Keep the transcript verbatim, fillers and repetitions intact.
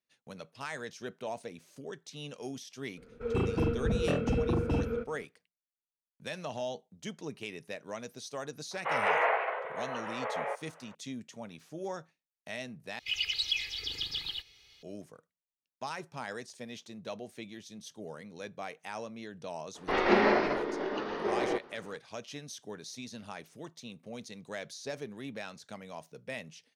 when the Pirates ripped off a fourteen oh streak to the thirty-eight twenty-four at the break. Then the Hall duplicated that run at the start of the second half to run the lead to fifty-two twenty-four, and that's over. Five Pirates finished in double figures in scoring, led by Alamir Dawes with twenty points. Elijah Everett Hutchins scored a season-high fourteen points and grabbed seven rebounds coming off the bench